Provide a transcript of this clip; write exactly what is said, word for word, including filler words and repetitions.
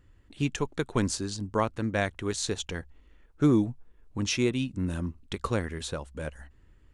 He took the quinces and brought them back to his sister, who, when she had eaten them, declared herself better.